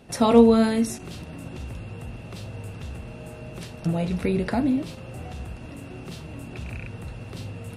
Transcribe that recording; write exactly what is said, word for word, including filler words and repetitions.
Total was. I'm waiting for you to comment.